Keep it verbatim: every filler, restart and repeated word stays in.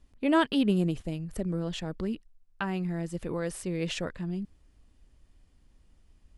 "You're not eating anything," said Marilla sharply, eyeing her as if it were a serious shortcoming.